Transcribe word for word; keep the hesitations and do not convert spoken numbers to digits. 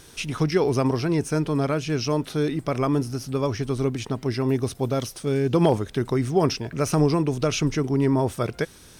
Jeśli chodzi o zamrożenie cen, to na razie rząd i parlament zdecydował się to zrobić na poziomie gospodarstw domowych, tylko i wyłącznie. Dla samorządów w dalszym ciągu nie ma oferty.